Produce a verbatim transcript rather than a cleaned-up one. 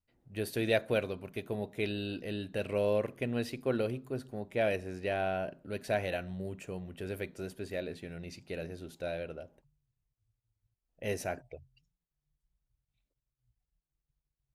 Yo estoy de acuerdo, porque como que el, el terror que no es psicológico es como que a veces ya lo exageran mucho, muchos efectos especiales y uno ni siquiera se asusta de verdad. Exacto.